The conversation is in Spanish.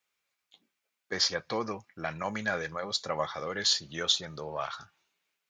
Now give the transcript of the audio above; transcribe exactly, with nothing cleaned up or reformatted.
Pese a todo, la nómina de nuevos trabajadores siguió siendo baja.